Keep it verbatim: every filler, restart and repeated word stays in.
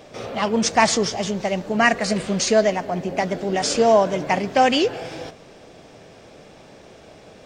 En alguns casos ajuntarem comarques en funció de la quantitat de població del territori.